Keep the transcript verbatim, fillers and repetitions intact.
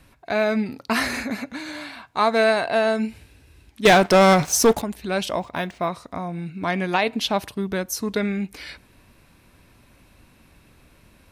Ähm, aber ähm, ja, da so kommt vielleicht auch einfach ähm, meine Leidenschaft rüber zu dem